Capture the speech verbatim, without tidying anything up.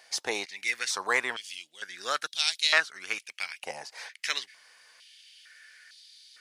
this page and give us a rating review, whether you love the podcast or you hate the podcast. Tell us